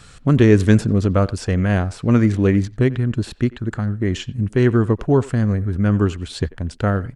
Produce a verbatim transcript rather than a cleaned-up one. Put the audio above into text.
One day, as Vincent was about to say Mass, one of these ladies begged him to speak to the congregation in favor of a poor family whose members were sick and starving.